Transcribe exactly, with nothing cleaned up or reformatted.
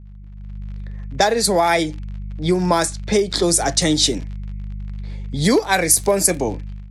That is why you must pay close attention. You are responsible